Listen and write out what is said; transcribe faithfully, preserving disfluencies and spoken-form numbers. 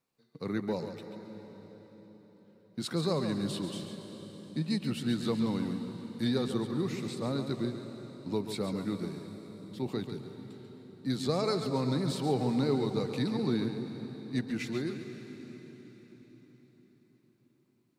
рибалки. І сказав їм Ісус: ідіть услід за мною, і я зроблю, що станете ви ловцями людей. Слухайте. І зараз вони свого невода кинули і пішли